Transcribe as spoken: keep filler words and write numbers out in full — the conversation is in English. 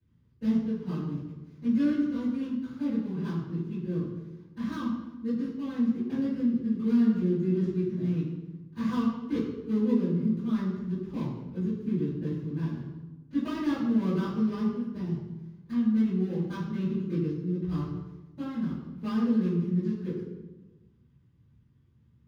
That's the topic. And ghosts are the incredible house that you built. A house that defines the elegance and grandeur of the Elizabethan age. A house fit for a woman who climbed to the top of the Tudor social ladder. To find out more about the life of Beth, and many more fascinating figures from the past, sign up via the link in the description.